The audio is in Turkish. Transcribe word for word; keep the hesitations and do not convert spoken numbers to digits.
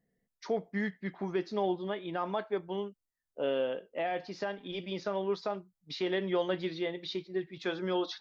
çok büyük bir kuvvetin olduğuna inanmak ve bunun e, eğer ki sen iyi bir insan olursan bir şeylerin yoluna gireceğini, bir şekilde bir çözüm yolu